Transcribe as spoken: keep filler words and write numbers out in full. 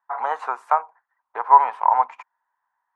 yapmaya çalışsan yapamıyorsun ama küçük